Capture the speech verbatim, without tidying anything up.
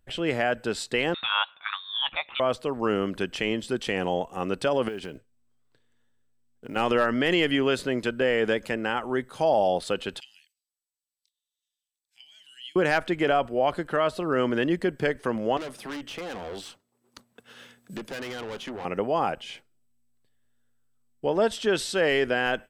actually had to stand across the room to change the channel on the television. Now, there are many of you listening today that cannot recall such a time. However, you would have to get up, walk across the room, and then you could pick from one of three channels, depending on what you wanted to watch. Well, let's just say that